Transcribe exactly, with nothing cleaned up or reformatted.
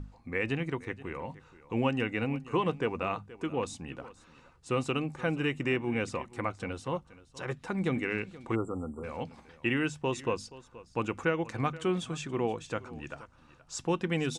매진을 기록했고요. 응원 열기는 그 어느 때보다 뜨거웠습니다. 선수는 팬들의 기대에 부응해서 개막전에서 짜릿한 경기를 보여줬는데요. 일요일 스포츠 플러스, 먼저 프로야구 개막전 소식으로 시작합니다. 스포티비 뉴스